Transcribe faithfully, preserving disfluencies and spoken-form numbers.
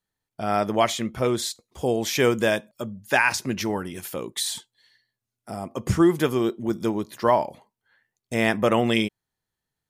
Uh, the Washington Post poll showed that a vast majority of folks um, approved of the, with the withdrawal, and but only